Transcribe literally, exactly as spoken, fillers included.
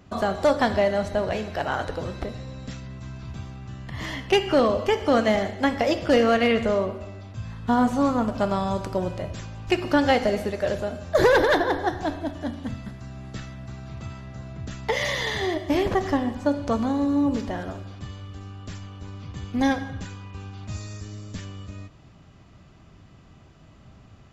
ちゃんと考え直した方がいいのかなとか思って、結構結構ね、なんか一個言われると、ああそうなのかなとか思って結構考えたりするからさえー、だからちょっとなーみたいなな。